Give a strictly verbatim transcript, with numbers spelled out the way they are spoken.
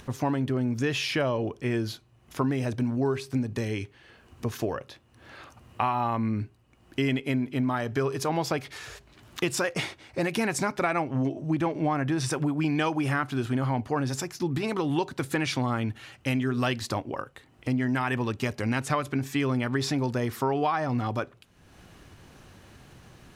performing doing this show is, for me, has been worse than the day before it. Um, in in in my ability, it's almost like it's like, and again, it's not that I don't, we don't want to do this. It's that we, we know we have to do this. We know how important it is. It's like being able to look at the finish line and your legs don't work and you're not able to get there. And that's how it's been feeling every single day for a while now. But